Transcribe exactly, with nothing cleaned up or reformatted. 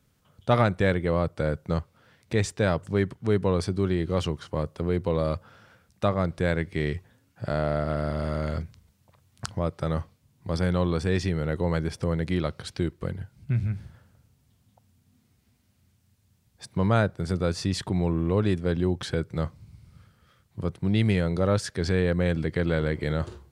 tagantjärgi vaata, et noh, kes teab, võib, võib-olla see tuli kasuks, vaata, võib-olla tagantjärgi äh, vaata noh, ma sain olla see esimene Comedy Estonia kiilakas tüüp, on ju. Mm-hmm. Sest ma mäletan seda, siis kui mul olid veel juuksed, noh, vaat mu nimi on ka raske see ja meelde kellelegi, noh,